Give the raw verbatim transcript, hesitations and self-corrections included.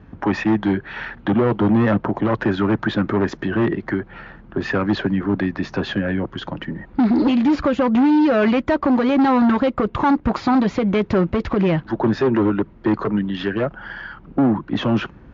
pour essayer de, de leur donner un, pour que leur trésorerie puisse un peu respirer et que le service au niveau des, des stations et ailleurs puisse continuer. Ils disent qu'aujourd'hui, euh, l'État congolais n'a honoré que trente pour cent de cette dette euh, pétrolière. Vous connaissez le, le pays comme le Nigeria, où ils sont